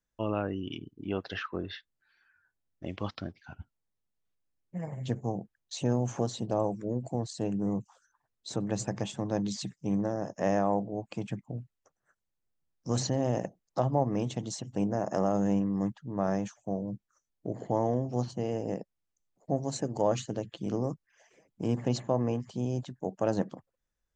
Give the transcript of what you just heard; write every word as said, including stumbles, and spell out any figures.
Escola e, e outras coisas. É importante, cara. Tipo, se eu fosse dar algum conselho sobre essa questão da disciplina, é algo que, tipo, você, normalmente a disciplina, ela vem muito mais com o quão você, quão você gosta daquilo e principalmente, tipo, por exemplo,